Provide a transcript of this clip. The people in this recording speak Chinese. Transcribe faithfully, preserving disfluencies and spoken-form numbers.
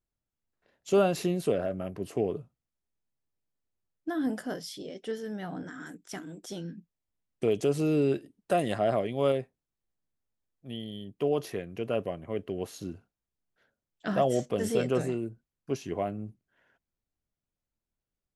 虽然薪水还蛮不错的。那很可惜，就是没有拿奖金。对，就是但也还好，因为你多钱就代表你会多事，啊、但我本这是也对。身就是不喜欢